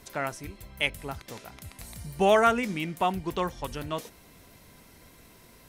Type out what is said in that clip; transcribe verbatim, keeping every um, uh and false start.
পুৰস্কাৰ আছিল এক লাখ টকা। বৰালি মীন পাম গোটৰ সৌজন্যত